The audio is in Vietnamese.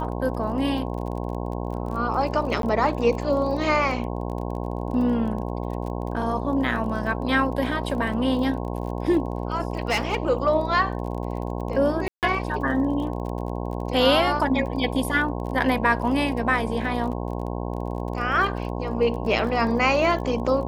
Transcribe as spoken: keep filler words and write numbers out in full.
tôi có nghe. Trời ơi, công nhận bài đó dễ thương ha. Ừ. Ờ, hôm nào mà gặp nhau tôi hát cho bà nghe nhá. Ờ, thì bạn hát được luôn á. Ừ, hát cho bà nghe. Thế Ờ, còn nhạc Nhật thì sao? Dạo này bà có nghe cái bài gì hay không? có, nhờ việc dạo gần đây á thì tôi